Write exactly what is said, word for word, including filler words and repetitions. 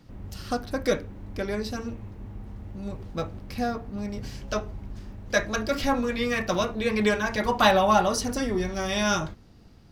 ถ้าถ้าเกิดการเลี้ยงฉันแบบแค่มื้อนี้แต่แต่มันก็แค่มื้อนี้ไงแต่ว่าเดือนกันเดือนหน้าแกก็ไปแล้วอ่ะแล้วฉันจะอยู่ยังไงอ่ะ